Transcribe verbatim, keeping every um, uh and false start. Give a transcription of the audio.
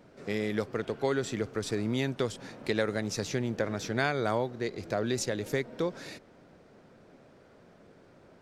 Eh, los protocolos y los procedimientos que la Organización Internacional, la O C D E, establece al efecto.